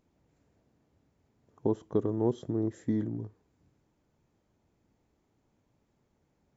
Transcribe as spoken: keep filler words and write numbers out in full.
оскароносные фильмы